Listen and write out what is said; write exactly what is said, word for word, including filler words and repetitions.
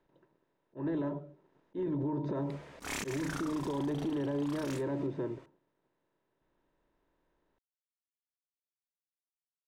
Honela, hitz-gurtza eguzki-goiko honekin eragina geratu zen.